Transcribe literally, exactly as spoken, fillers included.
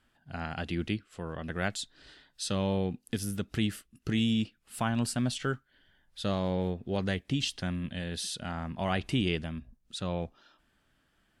uh, a duty for undergrads. So this is the pre pre-final semester. So what I teach them is, um, or I T A them. So